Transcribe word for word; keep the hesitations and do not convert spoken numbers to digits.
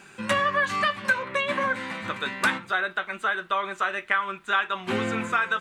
Never stuff no beaver. Stuff the rat inside, the duck inside, the dog inside, the cow inside, the moose inside, the